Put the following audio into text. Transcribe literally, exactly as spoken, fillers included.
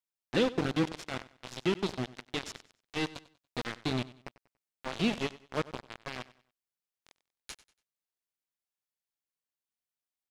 Leo kuna joto sana, joto zinafikia thelathini. Kwa hivyo watu